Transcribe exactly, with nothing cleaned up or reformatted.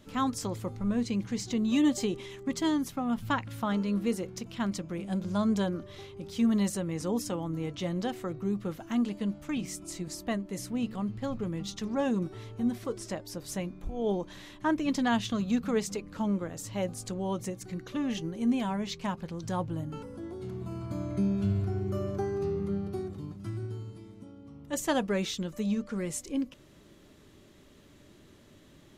Council for Promoting Christian Unity returns from a fact-finding visit to Canterbury and London. Ecumenism is also on the agenda for a group of Anglican priests who've spent this week on pilgrimage to Rome in the footsteps of Saint Paul. And the International Eucharistic Congress heads towards its conclusion in the Irish capital, Dublin. A celebration of the Eucharist in